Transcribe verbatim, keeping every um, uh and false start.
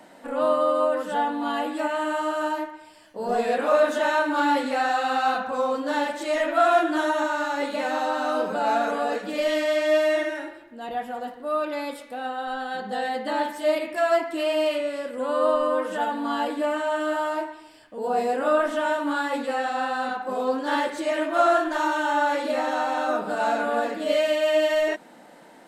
Рожа моя, ой, рожа моя, повна червоная в городі. Наряжалась полечка, дай до церковки, рожа моя, ой, рожа моя, повна червоная в городі.